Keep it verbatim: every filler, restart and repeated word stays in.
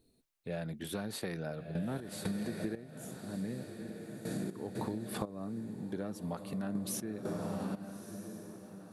Yani güzel şeyler bunlar. Şimdi direkt hani okul falan biraz makinemsi